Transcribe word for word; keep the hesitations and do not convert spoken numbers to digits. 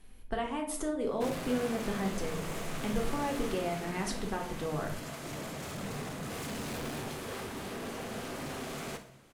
But I had still the old feeling of the hunted, and before I began, I asked about the door.